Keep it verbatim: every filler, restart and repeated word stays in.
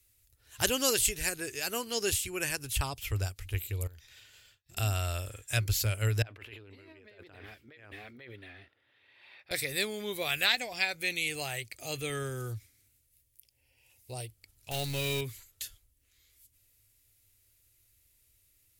I don't know that she'd had. I don't know that she would have had the chops for that particular uh, episode or that particular movie. Yeah, maybe at that time. not. Maybe yeah. not. Maybe not. Okay, then we'll move on. Now, I don't have any like other, like almost